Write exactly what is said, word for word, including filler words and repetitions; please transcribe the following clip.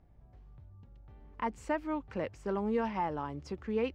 Add several clips along your hairline to create